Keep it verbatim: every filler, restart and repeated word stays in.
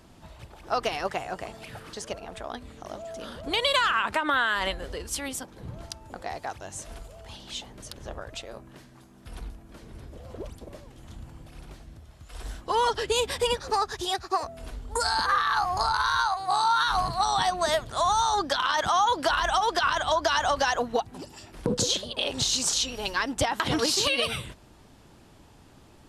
Okay, okay, okay. Just kidding, I'm trolling. Hello, team. No, no, no! Come on! Seriously. Okay, I got this. Patience is a virtue. Oh! Oh, I lived! Oh, God! Oh, God! Oh, God! Oh, God! Oh, God! What? Cheating. She's cheating. I'm definitely I'm cheating. cheating.